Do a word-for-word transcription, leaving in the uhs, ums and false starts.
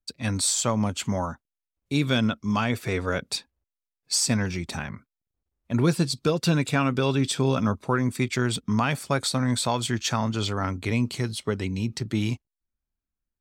and so much more. Even my favorite, Synergy Time. And with its built-in accountability tool and reporting features, MyFlexLearning solves your challenges around getting kids where they need to be